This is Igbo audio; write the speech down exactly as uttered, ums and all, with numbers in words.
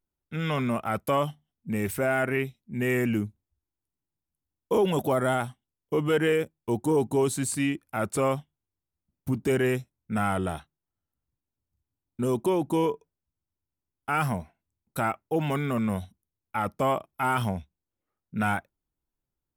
nnụnụ atọ na-efegharị n'elu. O nwekwara obere okooko osisi atọ putere n'ala. N'okooko ahụ ka ụmụ nnụnụ atọ ahụ